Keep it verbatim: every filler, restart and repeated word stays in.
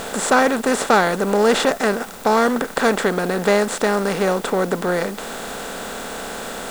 At the sight of this fire, the militia and armed countrymen advanced down the hill toward the bridge.